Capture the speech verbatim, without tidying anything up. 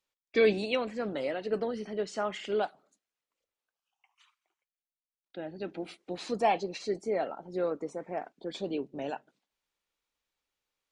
就是一用它就没了，这个东西它就消失了。对，它就不不附在这个世界了，它就 disappear，就彻底没了。